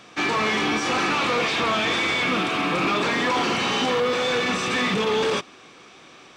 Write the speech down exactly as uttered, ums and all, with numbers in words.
Another train, another young world.